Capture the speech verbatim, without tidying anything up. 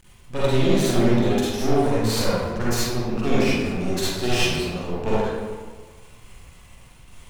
But the youth who read it draw for himself the principal conclusion from the expositions of the whole book.